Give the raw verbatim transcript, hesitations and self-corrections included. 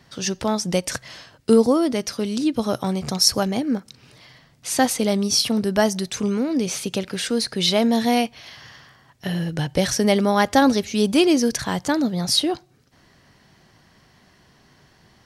Je pense d'être heureux, d'être libre en étant soi-même. Ça, c'est la mission de base de tout le monde et c'est quelque chose que j'aimerais euh, bah, personnellement atteindre et puis aider les autres à atteindre, bien sûr.